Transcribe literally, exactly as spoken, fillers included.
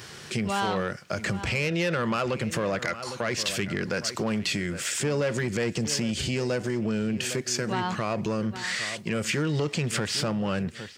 Looking wow. for a companion, or am I looking for like a Christ figure that's going to fill every vacancy, heal every wound, fix every wow. problem? You know, if you're looking for someone